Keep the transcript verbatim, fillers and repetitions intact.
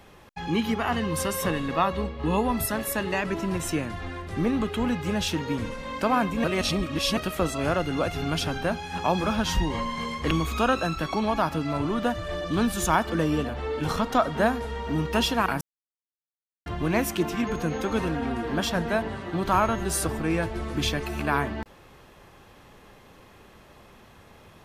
نيجي بقى للمسلسل اللي بعده وهو مسلسل لعبة النسيان من بطولة دينا الشربيني. طبعا دينا الشربيني طفلة صغيرة دلوقتي في المشهد ده عمرها شهور، المفترض أن تكون وضعت المولودة منذ ساعات قليلة. الخطأ ده منتشر على وناس كتير بتنتقد المشهد ده متعرض للسخرية بشكل عام.